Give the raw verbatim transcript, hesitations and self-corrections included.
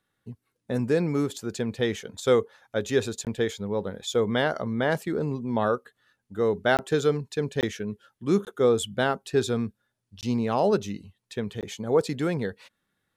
and then moves to the temptation. So uh, Jesus' temptation in the wilderness. So Ma- uh, Matthew and Mark go baptism, temptation. Luke goes baptism, genealogy, temptation. Now, what's he doing here?